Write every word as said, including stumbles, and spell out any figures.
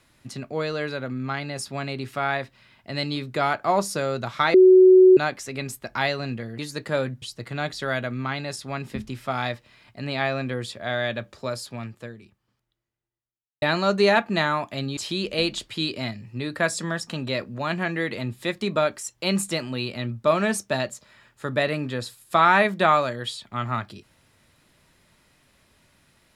Edmonton Oilers at a minus one eighty-five. And then you've got also the high Canucks against the Islanders. Use the code. The Canucks are at a minus one fifty-five, and the Islanders are at a plus one thirty. Download the app now and use T H P N. New customers can get one hundred fifty bucks instantly and bonus bets for betting just five dollars on hockey.